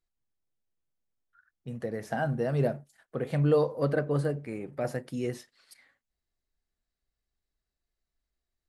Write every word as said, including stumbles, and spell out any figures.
Interesante. Ah, mira, por ejemplo, otra cosa que pasa aquí es